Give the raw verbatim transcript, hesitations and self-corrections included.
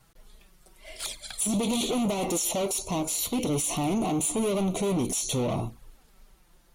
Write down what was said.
Sie beginnt unweit des Volksparks Friedrichshain am früheren Königstor.